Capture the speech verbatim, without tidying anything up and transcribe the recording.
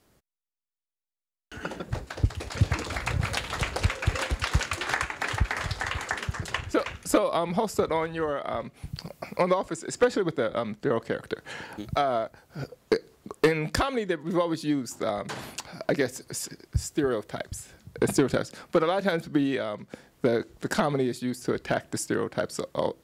so, so um, Halstead, on your um, on The Office, especially with the um, Daryl character, uh, in comedy that we've always used, um, I guess, stereotypes. Stereotypes, but a lot of times, be um, the the comedy is used to attack the stereotypes of,